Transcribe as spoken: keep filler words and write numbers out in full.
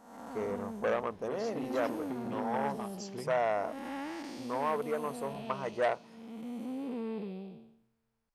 que nos pueda mantener y ya, pues no, o sea, no abrían los ojos más allá